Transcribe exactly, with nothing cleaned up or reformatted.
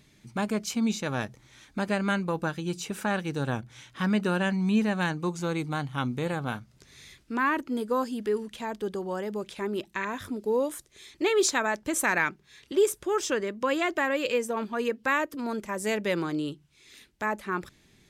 مگر چه می شود؟ مگر من با بقیه چه فرقی دارم؟ همه دارن می روند، بگذارید من هم بروم. مرد نگاهی به او کرد و دوباره با کمی اخم گفت نمی شود پسرم، لیست پر شده، باید برای اعزام‌های بعد منتظر بمانی. بعد هم